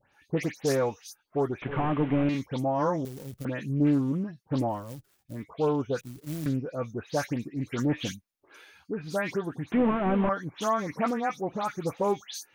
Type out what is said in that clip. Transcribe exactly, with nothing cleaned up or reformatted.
Ticket sales for the Chicago game tomorrow will open at noon tomorrow and close at the end of the second intermission. This is Vancouver Consumer. I'm Martin Strong, and coming up, we'll talk to the folks